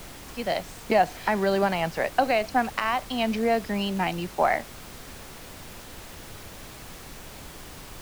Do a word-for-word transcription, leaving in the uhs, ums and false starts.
See this. Yes, I really want to answer it. Okay, it's from at Andrea Green ninety-four.